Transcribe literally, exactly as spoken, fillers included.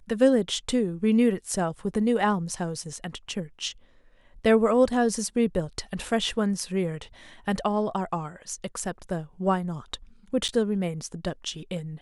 The village, too, renewed itself with the new almshouses and church. There were old houses rebuilt and fresh ones reared, and all are ours, except the Why Not, which still remains the Duchy Inn.